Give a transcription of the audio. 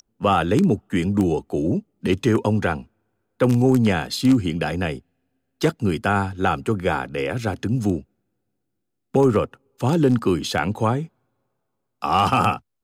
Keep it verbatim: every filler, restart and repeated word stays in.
và lấy một chuyện đùa cũ để trêu ông rằng trong ngôi nhà siêu hiện đại này, chắc người ta làm cho gà đẻ ra trứng vuông. Poirot phá lên cười sảng khoái. À,